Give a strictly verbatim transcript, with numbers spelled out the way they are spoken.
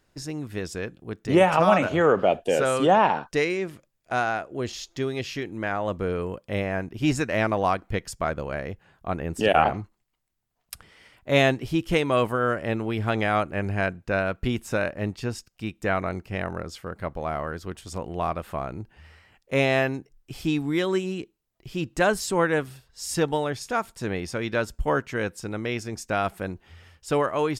visit with Dave Yeah, Tana. I want to hear about this. So yeah. Dave uh, was doing a shoot in Malibu, and he's at Analog Pics, by the way, on Instagram. Yeah. And he came over and we hung out and had uh, pizza and just geeked out on cameras for a couple hours, which was a lot of fun. And he really, he does sort of similar stuff to me. So he does portraits and amazing stuff. And so we're always